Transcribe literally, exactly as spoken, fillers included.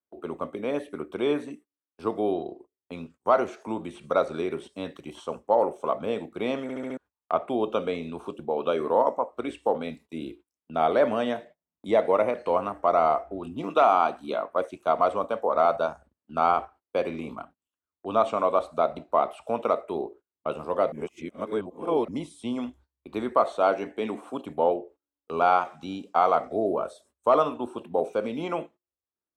pelo Campinense, pelo treze, jogou em vários clubes brasileiros entre São Paulo, Flamengo, Grêmio, atuou também no futebol da Europa, principalmente na Alemanha, e agora retorna para o Ninho da Águia. Vai ficar mais uma temporada na Pere Lima. O Nacional da cidade de Patos contratou mais um jogador, o Missinho, que teve passagem pelo futebol lá de Alagoas. Falando do futebol feminino,